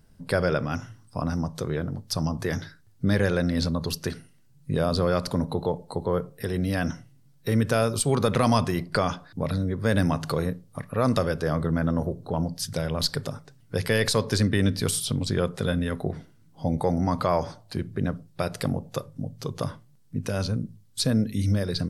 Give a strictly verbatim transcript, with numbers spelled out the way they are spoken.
kävelemään. Vanhemmat on vienyt mut saman tien merelle niin sanotusti. Ja se on jatkunut koko, koko eliniän. Ei mitään suurta dramatiikkaa, varsinkin venematkoihin. Rantaveteen on kyllä meinannut hukkua, mutta sitä ei lasketa. Ehkä eksoottisimpiin nyt, jos semmoisia ajattelee, niin joku Hong Kong Macao-tyyppinen pätkä, mutta, mutta tota, mitään sen, sen ihmeellisempää